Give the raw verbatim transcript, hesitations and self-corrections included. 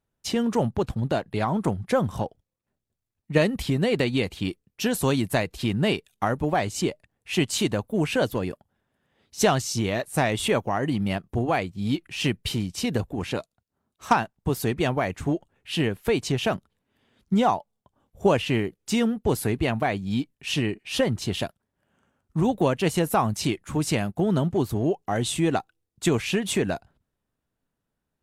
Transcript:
轻重不同的两种症候。人体内的液体之所以在体内而不外泄，是气的固摄作用。像血在血管里面不外移，是脾气的固摄；汗不随便外出，是肺气盛；尿或是精不随便外移，是肾气盛。如果这些脏器出现功能不足而虚了，就失去了